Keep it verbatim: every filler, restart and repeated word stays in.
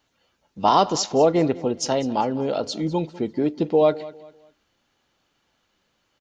War das Vorgehen der Polizei in Malmö als Übung für Göteborg?